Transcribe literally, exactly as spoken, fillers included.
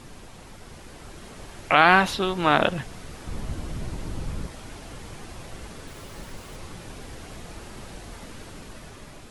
Ah, su madre.